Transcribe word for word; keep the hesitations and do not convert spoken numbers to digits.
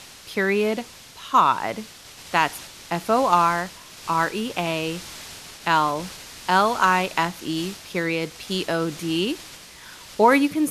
period pod. That's F O R R E A L L I F E period P O D. Or you can